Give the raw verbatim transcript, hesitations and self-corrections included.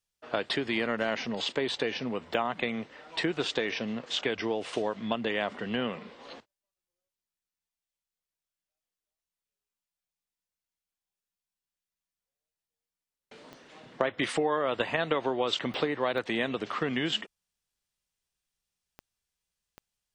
uh, to the International Space Station, with docking to the station scheduled for Monday afternoon. Right before uh, the handover was complete, right at the end of the crew news